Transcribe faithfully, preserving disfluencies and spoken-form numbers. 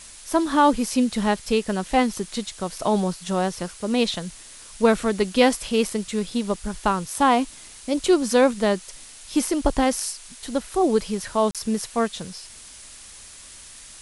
Somehow he seemed to have taken offense at Chichikov's almost joyous exclamation, wherefore the guest hastened to heave a profound sigh, and to observe that he sympathized to the full with his host's misfortunes.